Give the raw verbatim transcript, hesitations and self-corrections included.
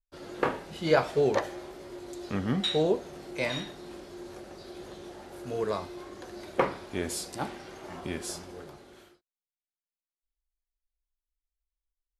Here hold. Mm-hmm. Hold and mola. Yes. Huh? Yes.